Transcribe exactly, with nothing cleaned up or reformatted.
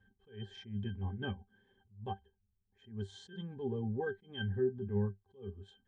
place she did not know, but she was sitting below working and heard the door close.